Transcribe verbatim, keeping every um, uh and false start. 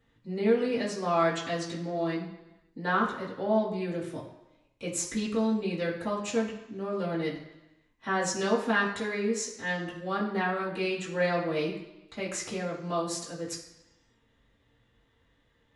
nearly as large as Des Moines, not at all beautiful, its people neither cultured nor learned, has no factories, and one narrow-gauge railway takes care of most of its